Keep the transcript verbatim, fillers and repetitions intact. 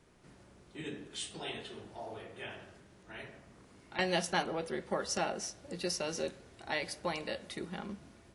You didn't explain it to him all the way again, right? And that's not what the report says. It just says that I explained it to him.